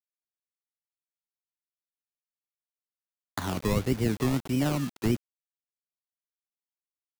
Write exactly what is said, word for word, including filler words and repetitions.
हाँ तो ऐसे खेलते हैं कि ना